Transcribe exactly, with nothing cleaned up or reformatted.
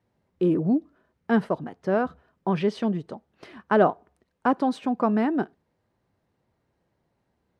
et ou un formateur en gestion du temps. Alors, attention quand même,